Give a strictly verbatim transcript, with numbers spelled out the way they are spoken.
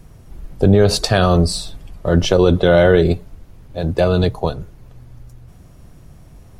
The nearest towns are Gellidere and Daliniquin.